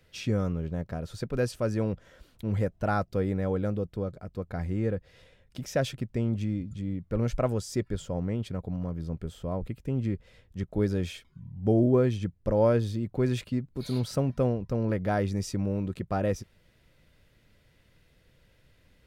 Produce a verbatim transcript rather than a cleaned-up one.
anos, né, cara? Se você pudesse fazer um, um retrato aí, né, olhando a tua, a tua carreira, o que, que você acha que tem de, de pelo menos para você pessoalmente, né, como uma visão pessoal, o que, que tem de, de coisas boas, de prós e coisas que putz, não são tão, tão legais nesse mundo que parece...